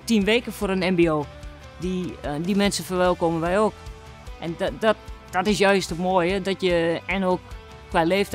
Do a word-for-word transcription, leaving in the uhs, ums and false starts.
tien weken voor een mbo. Die, uh, die mensen verwelkomen wij ook. En dat, dat, dat is juist het mooie, dat je en ook qua leeftijd